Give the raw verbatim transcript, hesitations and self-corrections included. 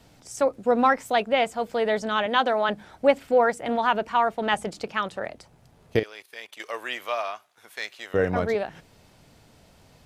so remarks like this, hopefully there's not another one, with force, and we'll have a powerful message to counter it. Kayleigh, thank you. Arriva, thank you very much. Arriva.